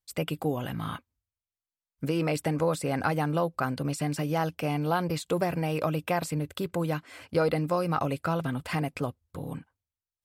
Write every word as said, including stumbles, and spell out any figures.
se teki kuolemaa. Viimeisten vuosien ajan loukkaantumisensa jälkeen Landis Duvernay oli kärsinyt kipuja, joiden voima oli kalvanut hänet loppuun.